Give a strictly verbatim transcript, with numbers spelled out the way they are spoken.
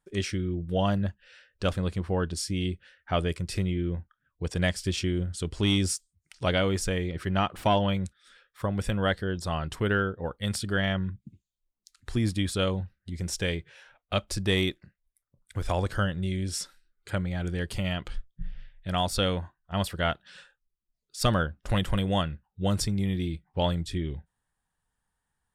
issue one. Definitely looking forward to see how they continue with the next issue. So please, like I always say, if you're not following From Within Records on Twitter or Instagram, please do so. You can stay up to date with all the current news coming out of their camp. And also, I almost forgot, Summer twenty twenty-one, Once in Unity Volume two.